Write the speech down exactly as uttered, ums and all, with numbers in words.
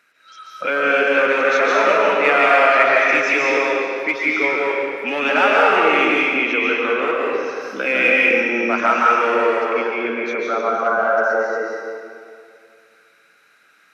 Eh, día ejercicio físico moderado y, y sobre todo eh, bajando los kilos que me sobraban para hacer